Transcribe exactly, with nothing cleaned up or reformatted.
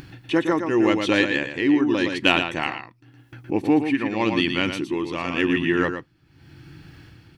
check out their website at hayward lakes dot com. Well, folks, you know, one of the events that goes on every year up